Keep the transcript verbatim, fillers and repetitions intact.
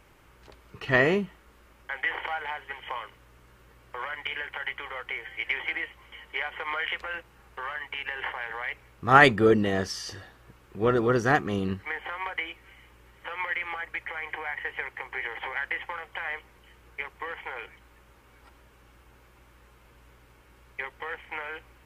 Okay. And this file has been found. Run D L L thirty-two dot E X E. Do you see this? You have some multiple run D L L file, right? My goodness. What what does that mean? I mean somebody somebody might be trying to access your computer. So at this point of time, your personal your personal